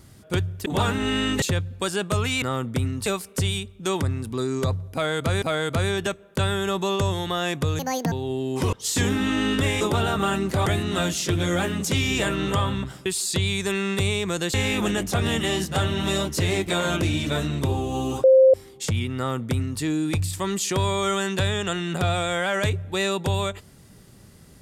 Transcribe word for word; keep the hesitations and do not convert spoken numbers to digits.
Put to one, the ship was a belly, not being of tea. The winds blew up her bow, her bow, up down oh below my belly. Oh, soon may the wellerman come, bring us sugar and tea and rum, to see the name of the sea. When the tonguing is done, we'll take our leave and go. She'd not been two weeks from shore when down on her a right whale bore.